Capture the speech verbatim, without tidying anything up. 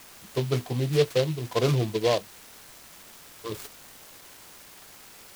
تفضل كوميديا، فاهم؟ بنقارنهم ببعض. بس